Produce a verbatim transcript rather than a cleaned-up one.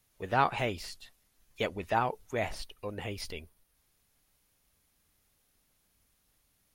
Without haste, yet without rest unhasting.